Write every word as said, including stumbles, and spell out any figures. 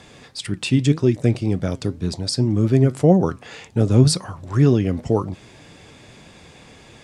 strategically thinking about their business and moving it forward. You know, those are really important.